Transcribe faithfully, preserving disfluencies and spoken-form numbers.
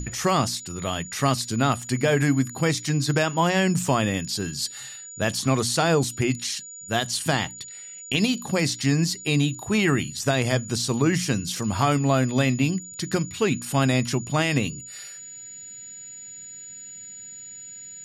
A trust that I trust enough to go to with questions about my own finances. That's not a sales pitch, that's fact. Any questions, any queries, they have the solutions from home loan lending to complete financial planning.